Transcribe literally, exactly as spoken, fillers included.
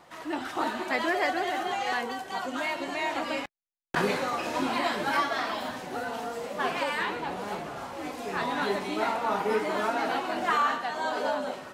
ถ่ายด้วยถ่ายด้วยถ่ายด้วยคุณแม่คุณแม่ถ่ายถ่าย